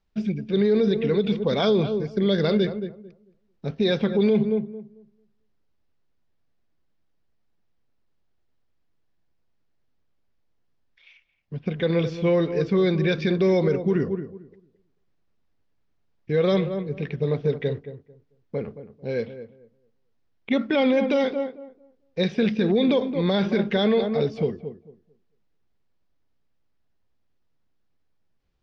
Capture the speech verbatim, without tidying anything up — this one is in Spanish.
sesenta y tres millones de kilómetros cuadrados, es el más grande. Así es, Facundo. Más cercano al Sol, eso vendría siendo Mercurio. ¿Sí, verdad? Es el que está más cerca. Bueno, a ver. ¿Qué planeta es el segundo más cercano al Sol?